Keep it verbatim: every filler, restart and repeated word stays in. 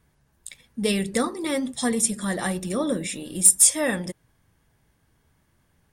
Their dominant political ideology is termed